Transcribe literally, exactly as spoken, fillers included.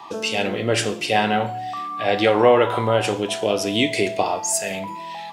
the piano, image of the piano, uh, the Aurora commercial, which was a U K pub, saying